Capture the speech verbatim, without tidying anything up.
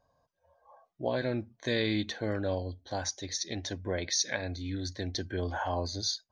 Why don't they turn old plastics into bricks and use them to build houses?